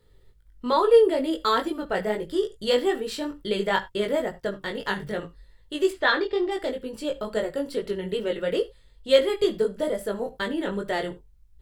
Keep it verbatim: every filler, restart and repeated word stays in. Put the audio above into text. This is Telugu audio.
మౌలింగ్ అనే ఆదిమ పదానికి ఎర్ర విషం లేదా ఎర్ర రక్తం అని అర్థం, ఇది స్థానికంగా కనిపించే ఒక రకం చెట్టు నుండి వెలువడే ఎర్రటి దుగ్ధరసము అని నమ్ముతారు.